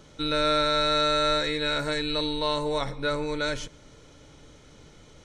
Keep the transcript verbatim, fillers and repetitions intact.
لا إله إلا الله وحده لا شريك